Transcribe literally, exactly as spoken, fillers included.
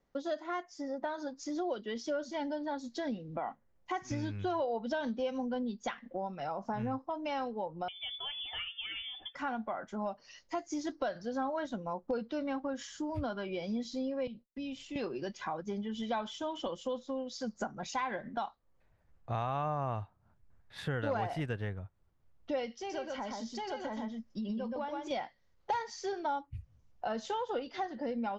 不是他，其实当时其实我觉得西游记更像是阵营本儿。他其实最嗯后我不知道你爹梦跟你讲过没有，反正嗯后面我们看了本儿之后，他其实本质上为什么会对面会输呢的原因，是因为必须有一个条件，就是要凶手说出是怎么杀人的。啊，是的，我记对，得这个。对，这个才是这个才是赢的关键。但是呢，呃，凶手一开始可以瞄